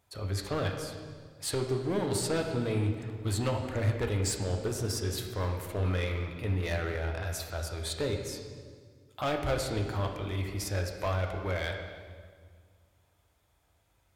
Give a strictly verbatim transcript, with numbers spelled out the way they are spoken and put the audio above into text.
of his clients. So the rule certainly was not prohibiting small businesses from forming in the area, as Faso states. I personally can't believe he says buyer beware.